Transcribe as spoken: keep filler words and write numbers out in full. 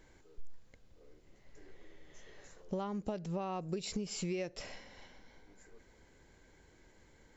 лампа два обычный свет